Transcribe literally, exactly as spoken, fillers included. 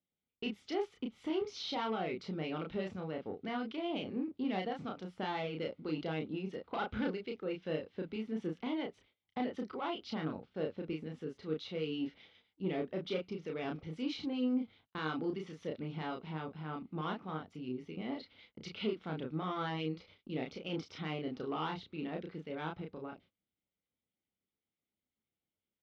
it's just, it seems shallow to me on a personal level. Now, again, you know, that's not to say that we don't use it quite prolifically for, for businesses, and it's and it's a great channel for, for businesses to achieve, you know, objectives around positioning. Um, well, this is certainly how, how, how my clients are using it, to keep front of mind, you know, to entertain and delight, you know, because there are people like